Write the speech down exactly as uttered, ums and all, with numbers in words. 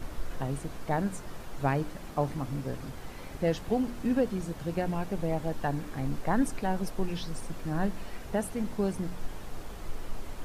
Kreise ganz weit aufmachen würden. Der Sprung über diese Triggermarke wäre dann ein ganz klares bullisches Signal, das den Kursen